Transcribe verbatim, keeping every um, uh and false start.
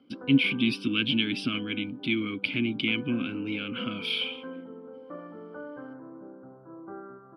introduced the legendary songwriting duo Kenny Gamble and Leon Huff.